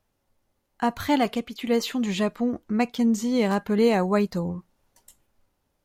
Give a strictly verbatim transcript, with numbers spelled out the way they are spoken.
Après la capitulation du Japon, Mackenzie est rappelé à Whitehall.